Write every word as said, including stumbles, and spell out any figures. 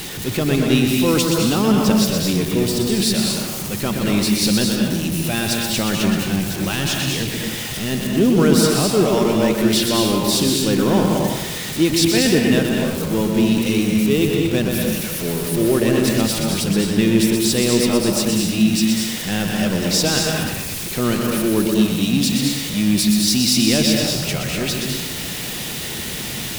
becoming the first non-Tesla vehicles to do so. The companies cemented the fast-charging fact last year, and numerous other automakers followed suit later on. The expanded network will be a big benefit for Ford and its customers amid news that sales of its E Vs have heavily sagged. Current Ford E Vs use C C S chargers,